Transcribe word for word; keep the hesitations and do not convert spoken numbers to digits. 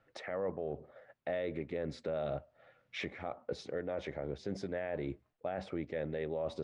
terrible egg against uh, Chicago, or not Chicago, Cincinnati last weekend. They lost a